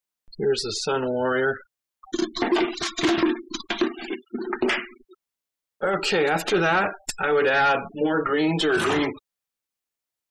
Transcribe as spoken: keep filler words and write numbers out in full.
Here's the Sun Warrior. Okay, after that, I would add more greens or green